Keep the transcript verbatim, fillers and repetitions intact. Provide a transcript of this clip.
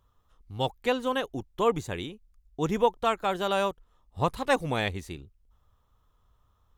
মক্কেলজনে উত্তৰ বিচাৰি অধিবক্তাৰ কাৰ্যালয়ত হঠাতে সোমাই আহিছিল!